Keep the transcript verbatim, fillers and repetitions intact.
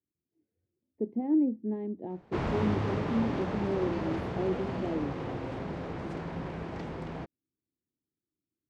The town is named after former Governor of New Orleans, Odin Davis.